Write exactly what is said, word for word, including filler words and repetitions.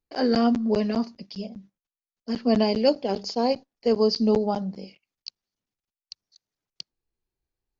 The alarm went off again, but when I looked outside there was no one there.